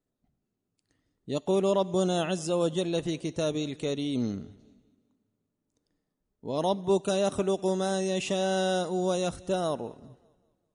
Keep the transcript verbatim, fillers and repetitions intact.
يقول ربنا عز وجل في كتابه الكريم: وربك يخلق ما يشاء ويختار